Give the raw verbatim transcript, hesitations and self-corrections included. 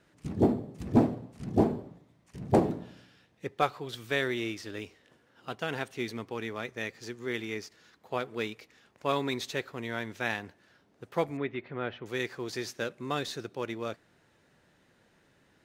It buckles very easily. I don't have to use my body weight there because it really is quite weak. By all means check on your own van. The problem with your commercial vehicles is that most of the bodywork